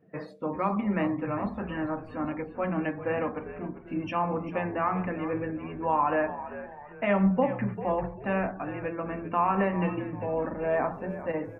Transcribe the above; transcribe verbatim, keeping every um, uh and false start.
Questo probabilmente la nostra generazione, che poi non è vero per tutti, diciamo, dipende anche a livello individuale, è un po' più forte a livello mentale nell'imporre a se stessi